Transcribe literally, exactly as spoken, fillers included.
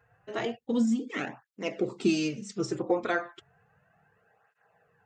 vai cozinhar, né? Porque se você for comprar